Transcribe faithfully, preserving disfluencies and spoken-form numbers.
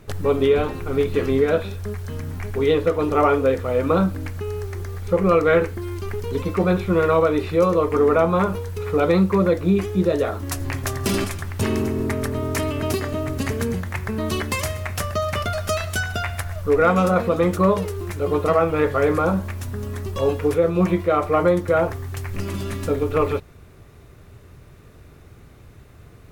Bon dia, amics i amigues, oients de Contrabanda F M. Soc l'Albert i aquí comença una nova edició del programa Flamenco d'aquí i d'allà. Programa de flamenco de Contrabanda F M, on posem música flamenca de tots els